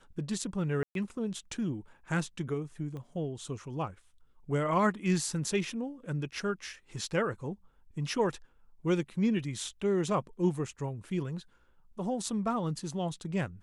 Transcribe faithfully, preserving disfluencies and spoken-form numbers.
the disciplinary influence, too, has to go through the whole social life. Where art is sensational and the church hysterical, in short, where the community stirs up over-strong feelings, the wholesome balance is lost again.